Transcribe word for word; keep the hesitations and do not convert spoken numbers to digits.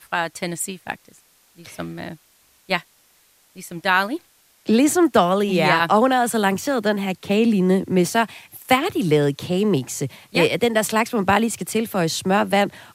fra Tennessee, faktisk. Ligesom, øh, ja, ligesom Dolly. Ligesom Dolly, ja. ja. Og hun har altså lanceret den her kagelinje med så færdiglavet kagemixe. Ja. Den der slags, hvor man bare lige skal tilføje smør, vand